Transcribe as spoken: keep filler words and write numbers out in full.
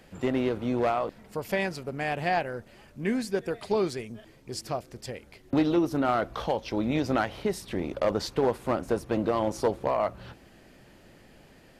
Any of you out? For fans of the Mad Hatter, news that they're closing is tough to take. We're losing our culture. We're using our history of the storefronts that's been gone so far.